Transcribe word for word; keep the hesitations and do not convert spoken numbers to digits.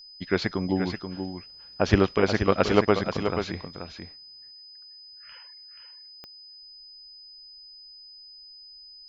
y crece con Google. Crece con Google. Así los puedes, así, así lo puedes, así lo puedes encontrar, sí.